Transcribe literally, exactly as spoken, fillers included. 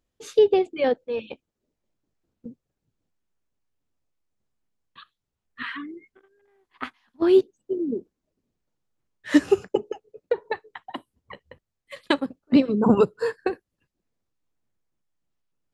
美味しいですよね。ああ、美味しい。生クリーム飲む。